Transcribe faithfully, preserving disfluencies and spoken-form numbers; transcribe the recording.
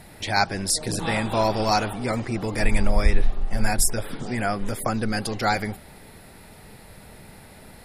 happens because they involve a lot of young people getting annoyed, and that's the, you know, the fundamental driving